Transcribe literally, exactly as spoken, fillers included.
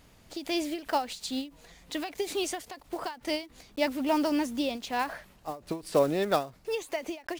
tej z wielkości. Czy faktycznie jest aż tak puchaty, jak wyglądał na zdjęciach? A tu co, nie ma? Niestety, jakoś